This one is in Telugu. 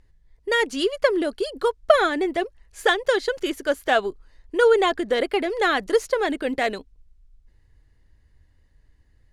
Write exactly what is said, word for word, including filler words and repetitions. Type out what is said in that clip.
నా జీవితంలోకి గొప్ప ఆనందం, సంతోషం తీసుకొస్తావు. నువ్వు నాకు దొరకడం నా అదృష్టం అనుకుంటాను.